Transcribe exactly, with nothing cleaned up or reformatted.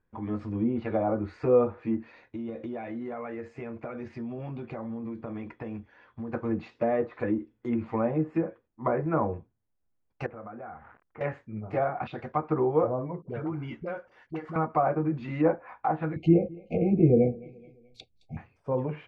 comendo sanduíche, a galera do surf, e, e aí ela ia se entrar nesse mundo, que é um mundo também que tem muita coisa de estética e influência, mas não, quer trabalhar, quer, quer achar que é patroa, que é bonita, quer ficar na praia todo dia, achando que é herdeira. Solução.